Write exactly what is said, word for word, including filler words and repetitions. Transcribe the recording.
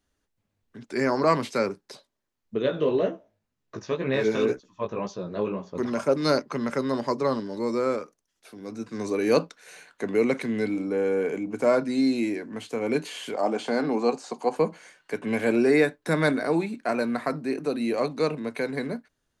انت ايه عمرها ما اشتغلت؟ بجد والله كنت فاكر ان هي اه، اشتغلت في فتره مثلا اول ما كنا اتفتح. خدنا كنا خدنا محاضرة عن الموضوع ده في مادة النظريات. كان بيقول لك ان ال- البتاعة دي ما اشتغلتش علشان وزارة الثقافة كانت مغلية التمن قوي على ان حد يقدر يأجر مكان هنا.